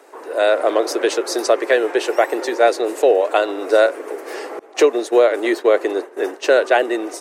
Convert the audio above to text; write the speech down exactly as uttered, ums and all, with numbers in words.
uh, amongst the bishops since I became a bishop back in two thousand four, and uh, children's work and youth work in the in church and in